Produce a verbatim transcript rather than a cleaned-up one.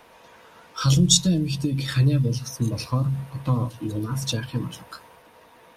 Халамжтай эмэгтэйг ханиа байлгасан болохоор одоо юунаас ч айх юм алга.